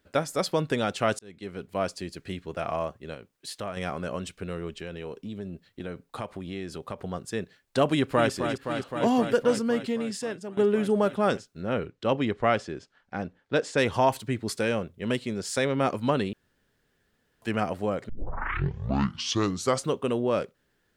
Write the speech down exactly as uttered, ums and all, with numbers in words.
That's that's one thing I try to give advice to to people that are, you know, starting out on their entrepreneurial journey, or even, you know, couple years or couple months in. Double your prices. Price, price, price, oh, price, that doesn't price, make price, any price, sense. Price, I'm going to lose all my price, clients. Price. No, double your prices. And let's say half the people stay on. You're making the same amount of money, the amount of work. Makes sense. That's not going to work.